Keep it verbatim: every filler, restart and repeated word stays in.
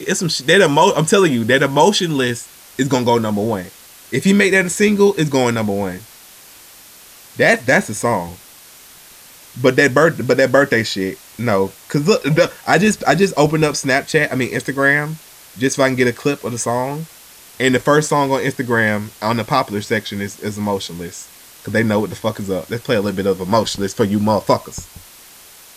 It's some shit. That emo- I'm telling you, that Emotionless is gonna go number one. If he make that a single, it's going number one. That that's a song. But that birth, but that birthday shit, no. Cause look, the, I just I just opened up Snapchat. I mean Instagram, just so I can get a clip of the song. And the first song on Instagram on the popular section is, is Emotionless. Cause they know what the fuck is up. Let's play a little bit of Emotionless for you motherfuckers.